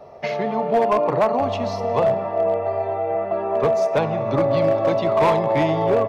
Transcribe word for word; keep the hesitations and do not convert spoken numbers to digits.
Любого пророчества тот станет другим, кто тихонько ее